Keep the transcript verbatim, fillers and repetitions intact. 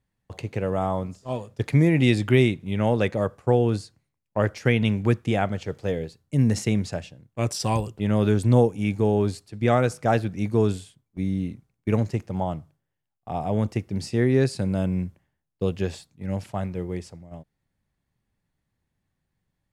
I'll kick it around. Solid. The community is great. You know, like our pros are training with the amateur players in the same session. That's solid. You know, there's no egos. To be honest, guys with egos, we we don't take them on. Uh, I won't take them serious, and then they'll just, you know, find their way somewhere else.